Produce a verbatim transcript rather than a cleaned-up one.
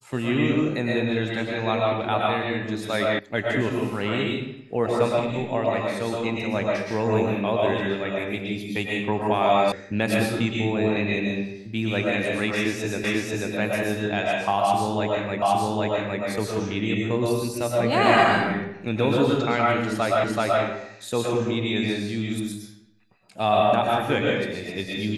for you, and then there's definitely a lot of people out there who just like are too afraid, or some people are like so into like trolling others, or like they make these fake profiles, mess with people, and, and, and be like as racist and offensive as possible, like in like possible like in like social media posts and stuff like yeah. that. And those are the times where just like it's like social media is used uh not for good, it's, it's used